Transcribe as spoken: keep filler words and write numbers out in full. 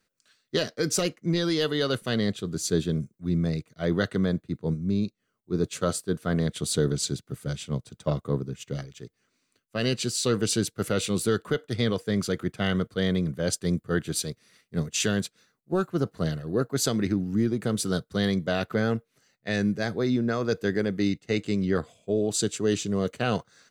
Yeah, it's like nearly every other financial decision we make. I recommend people meet with a trusted financial services professional to talk over their strategy. Financial services professionals, they're equipped to handle things like retirement planning, investing, purchasing, you know, insurance. Work with a planner. Work with somebody who really comes from that planning background. And that way you know that they're going to be taking your whole situation into account.